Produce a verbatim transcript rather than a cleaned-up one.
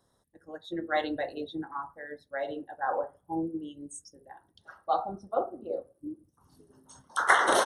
a collection of writing by Asian authors writing about what home means to them. Welcome to both of you.